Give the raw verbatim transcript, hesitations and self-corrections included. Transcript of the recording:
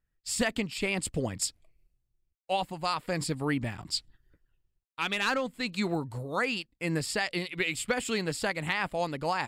second chance points off of offensive rebounds. I mean, I don't think you were great in the set, especially in the second half on the glass.